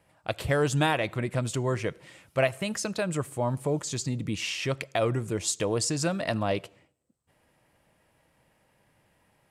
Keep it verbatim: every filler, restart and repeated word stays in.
a charismatic when it comes to worship. But I think sometimes Reformed folks just need to be shook out of their stoicism and like